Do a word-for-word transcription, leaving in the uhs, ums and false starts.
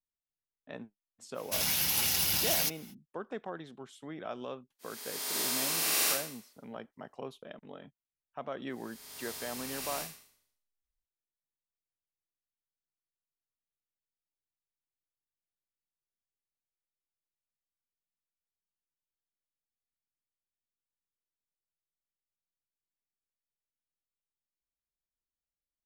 And so, uh, yeah, I mean, birthday parties were sweet. I loved birthdays, but it was mainly just friends and like my close family. How about you? Were, do you have family nearby?